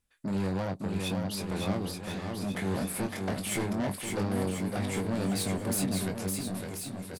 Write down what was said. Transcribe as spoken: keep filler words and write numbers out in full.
Mais euh, voilà, pour les films, c'est pas grave. Donc euh, en fait, actuellement, actuellement, actuellement, la mission est possible en fait.